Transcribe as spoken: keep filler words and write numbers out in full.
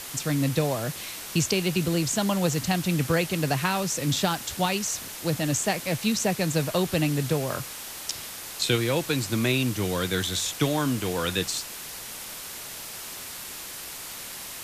answering the door. He stated he believes someone was attempting to break into the house and shot twice within a, sec- a few seconds of opening the door. So he opens the main door. There's a storm door that's